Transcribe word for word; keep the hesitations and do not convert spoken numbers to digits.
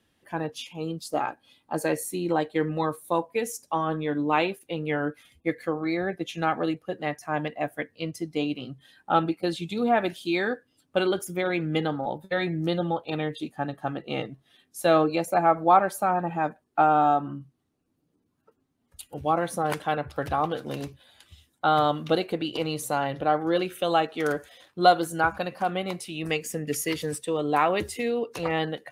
kind of change that, as I see like you're more focused on your life and your your career, that you're not really putting that time and effort into dating, um, because you do have it here, but it looks very minimal, very minimal energy kind of coming in. So yes, I have water sign. I have um, a water sign kind of predominantly, um, but it could be any sign. But I really feel like your love is not going to come in until you make some decisions to allow it to, and